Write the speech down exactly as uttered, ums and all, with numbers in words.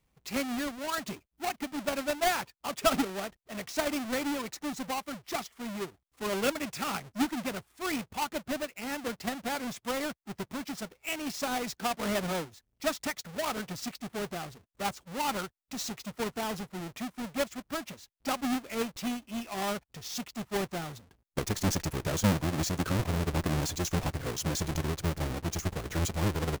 ten-year warranty. What could be better than that? I'll tell you what, an exciting radio-exclusive offer just for you. For a limited time, you can get a free pocket pivot and their ten-pattern sprayer with the purchase of any size Copperhead hose. Just text WATER to sixty-four thousand. That's WATER to sixty-four thousand for your two free gifts with purchase. W A T E R to sixty-four thousand. By texting sixty-four thousand, you agree to receive the current unlimited marketing messages from Pocket Hose. Message and data rates may apply. Which is required. Terms apply.